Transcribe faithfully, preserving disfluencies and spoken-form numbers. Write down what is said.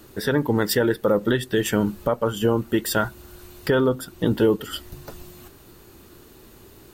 Aparecieron comerciales para PlayStation, Papa's John Pizza, Kellogg's, entre otros.